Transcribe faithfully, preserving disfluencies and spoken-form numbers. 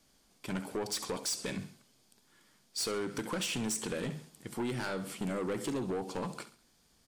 can a quartz clock spin? So the question is today, if we have, you know, a regular wall clock